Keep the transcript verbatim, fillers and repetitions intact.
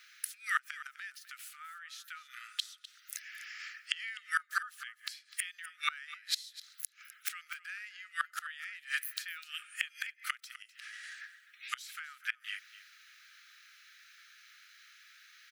forth in the midst of fiery stones. You were perfect in your ways. From the day you were created till iniquity was found in you.